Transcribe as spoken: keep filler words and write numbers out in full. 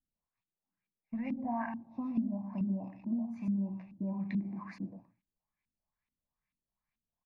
Хэрвээ та хэн нэгэн хүний нэг цэнийг нэвтрүүлэх хүсвэл